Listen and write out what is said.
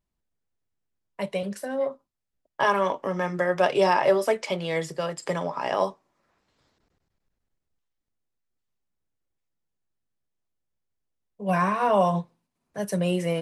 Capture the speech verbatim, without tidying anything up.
I think so. I don't remember, but yeah, it was like ten years ago, it's been a while. Wow, that's amazing.